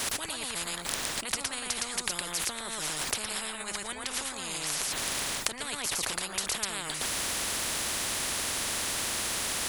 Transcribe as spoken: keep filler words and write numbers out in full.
One evening, little maid Hildegarde's father came home with wonderful news. The knights were coming to town.